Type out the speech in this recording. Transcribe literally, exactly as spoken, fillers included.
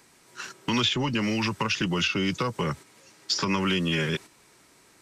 Но на сегодня мы уже прошли большие этапы становления